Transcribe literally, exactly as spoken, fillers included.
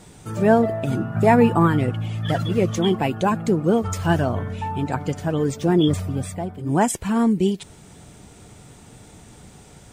Thrilled and very honored that we are joined by Doctor Will Tuttle. And Doctor Tuttle is joining us via Skype in West Palm Beach.